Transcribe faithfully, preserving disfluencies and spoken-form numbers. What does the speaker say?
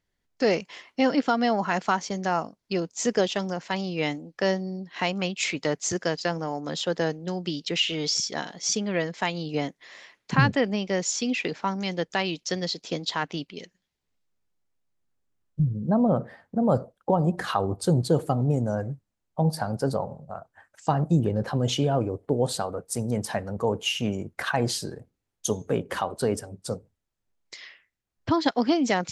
对，因为一方面我还发现到有资格证的翻译员跟还没取得资格证的，我们说的 newbie，就是呃新人翻译员，他嗯的那个薪水方面的待遇真的是天差地别的。嗯，那么那么关于考证这方面呢，通常这种呃翻译员呢，他们需要有多少的经验才能够去开始准备考这一张证？通常我跟你讲，